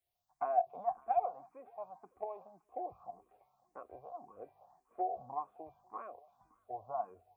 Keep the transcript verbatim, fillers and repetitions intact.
Uh, yeah, apparently fish have a surprising penchant, that was their word, for Brussels sprouts. Although